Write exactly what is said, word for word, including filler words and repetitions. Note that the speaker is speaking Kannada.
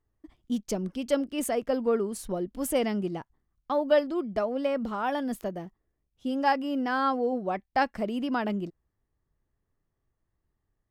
ಈ ಚಮ್ಕಿ-ಚಮ್ಕಿ ಸೈಕಲ್‌ಗೊಳು ಸ್ವಲ್ಪೂ ಸೇರಂಗಿಲ್ಲಾ ಅವಗಳ್ದು ಡೌಲೇ ಭಾಳ ಅನಸ್ತದ, ಹಿಂಗಾಗಿ ನಾ ಅವು ವಟ್ಟಾ ಖರೀದಿ ಮಾಡಂಗಿಲ್ಲಾ.